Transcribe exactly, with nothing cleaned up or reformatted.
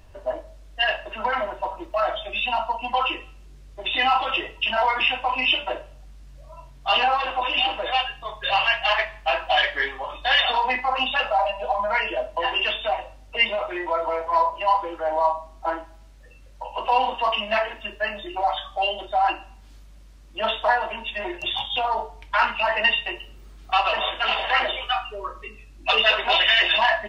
Nie, wywołują mnie fucking fire, because you're not fucking budget. If you're not budget, do you know where we should fucking should be? I know where the fucking should be. I, I, I, I agree with what you're saying. So we fucking said that in the, on the radio, but we just said, he's not doing very, very well, you're not doing very well, and all the fucking negative things that you ask all the time. Your style of interview is so antagonistic. I've never seen that for a